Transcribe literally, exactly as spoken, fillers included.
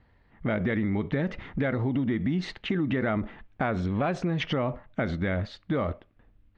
و در این مدت در حدود بیست کیلوگرم از وزنش را از دست داد.